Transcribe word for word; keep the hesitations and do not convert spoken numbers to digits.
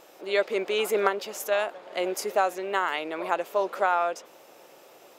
the European Bees in Manchester in two thousand nine, and we had a full crowd.